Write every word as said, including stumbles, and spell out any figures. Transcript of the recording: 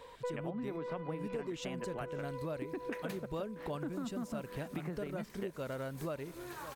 ज्यामध्ये विविध देशांच्या घटनांद्वारे आणि बर्न कॉन्व्हेन्शन सारख्या आंतरराष्ट्रीय करारांद्वारे